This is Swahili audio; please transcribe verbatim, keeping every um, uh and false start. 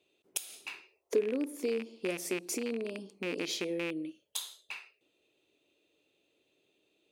Thuluthi ya sitini ni ishirini.